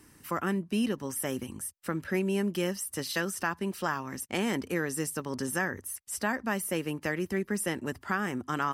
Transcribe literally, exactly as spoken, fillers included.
For unbeatable savings, from premium gifts to show-stopping flowers and irresistible desserts, start by saving thirty-three percent with Prime on all